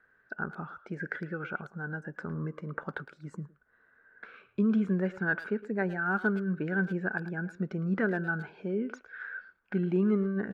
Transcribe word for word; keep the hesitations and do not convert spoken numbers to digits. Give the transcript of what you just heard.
einfach diese kriegerische Auseinandersetzung mit den Portugiesen. In diesen sechzehnhundertvierziger Jahren, während diese Allianz mit den Niederländern hält, gelingen